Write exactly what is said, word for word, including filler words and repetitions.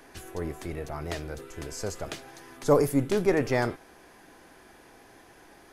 before you feed it on in the, to the system. So if you do get a jam,